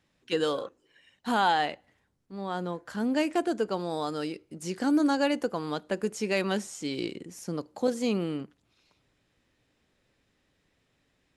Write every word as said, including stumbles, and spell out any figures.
けど、はい。もうあの考え方とかも、あの時間の流れとかも全く違いますし、その個人